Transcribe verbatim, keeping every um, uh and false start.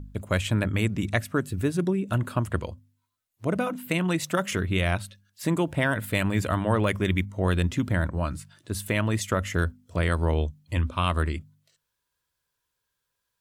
the question that made the experts visibly uncomfortable. What about family structure, he asked. Single-parent families are more likely to be poor than two-parent ones. Does family structure play a role in poverty?